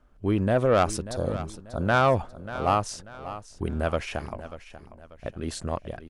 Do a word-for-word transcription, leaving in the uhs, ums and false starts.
We never ascertained, and now, alas, we never shall, at least not yet.